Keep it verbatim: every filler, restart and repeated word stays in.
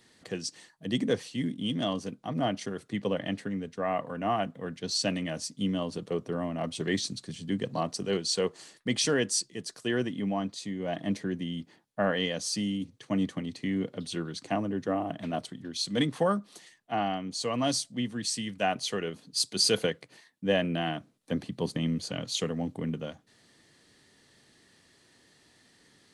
because I did get a few emails, and I'm not sure if people are entering the draw or not, or just sending us emails about their own observations, because you do get lots of those. So make sure it's it's clear that you want to uh, enter the R A S C twenty twenty-two Observers Calendar Draw, and that's what you're submitting for. Um, so unless we've received that sort of specific, then uh, then people's names uh, sort of won't go into the